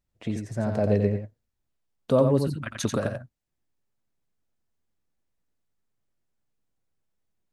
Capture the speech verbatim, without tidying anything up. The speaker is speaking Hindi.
चीज के साथ आते थे। तो अब वो सब हट चुका है।